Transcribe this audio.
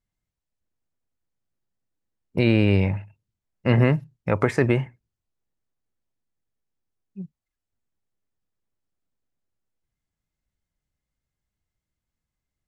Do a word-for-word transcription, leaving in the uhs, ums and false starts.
E. Uhum, eu percebi.